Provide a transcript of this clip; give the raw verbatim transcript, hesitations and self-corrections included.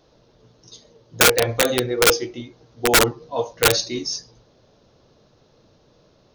The Temple University Board of Trustees.